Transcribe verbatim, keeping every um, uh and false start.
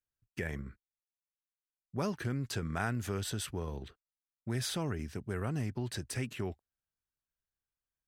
Game. Welcome to Man versus. World. We're sorry that we're unable to take your